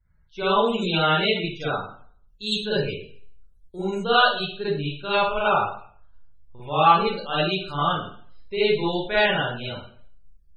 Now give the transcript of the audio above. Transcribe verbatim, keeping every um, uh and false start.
चौं न्याणे बिचा एक है, उनका एक निक्का भरा वाहिद अली खान ते दो भैणां ने।